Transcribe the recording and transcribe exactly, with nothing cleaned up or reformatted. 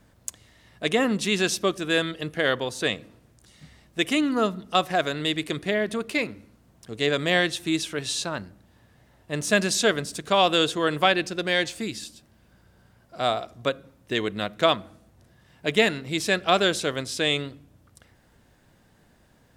Again, Jesus spoke to them in parables, saying, "The kingdom of heaven may be compared to a king who gave a marriage feast for his son and sent his servants to call those who were invited to the marriage feast. Uh, but they would not come. Again, he sent other servants, saying,